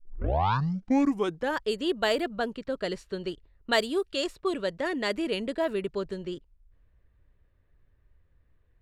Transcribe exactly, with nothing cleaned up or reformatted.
Poor వద్ద ఇది భైరబ్బంకితో కలుస్తుంది మరియు కేశ్పూర్ వద్ద నది రెండుగా విడిపోతుంది.